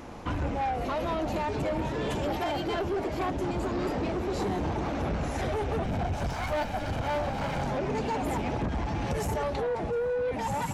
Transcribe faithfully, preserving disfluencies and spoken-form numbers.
Come on, Captain. Anybody know who the captain is on this beautiful ship? Look at the captain. You're so loud.